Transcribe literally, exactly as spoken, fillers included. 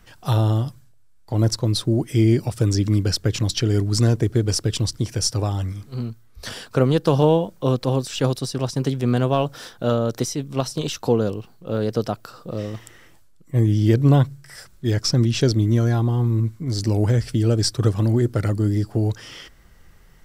A konec konců i ofenzivní bezpečnost, čili různé typy bezpečnostních testování. Hmm. Kromě toho, toho všeho, co jsi vlastně teď vyjmenoval, ty jsi vlastně i školil, je to tak? Jednak, jak jsem výše zmínil, já mám z dlouhé chvíle vystudovanou i pedagogiku.